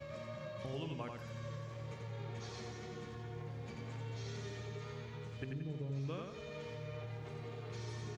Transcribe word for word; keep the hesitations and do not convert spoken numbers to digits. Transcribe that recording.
Oğlum bak. Benim odamda